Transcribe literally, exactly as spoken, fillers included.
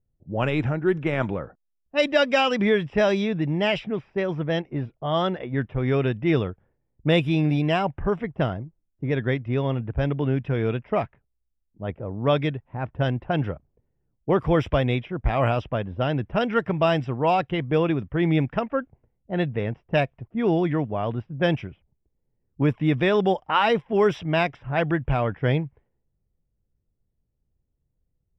one eight hundred gambler. Hey, Doug Gottlieb here to tell you the national sales event is on at your Toyota dealer, making the now perfect time to get a great deal on a dependable new Toyota truck, like a rugged half-ton Tundra. Workhorse by nature, powerhouse by design, the Tundra combines the raw capability with premium comfort and advanced tech to fuel your wildest adventures. With the available iForce Max hybrid powertrain,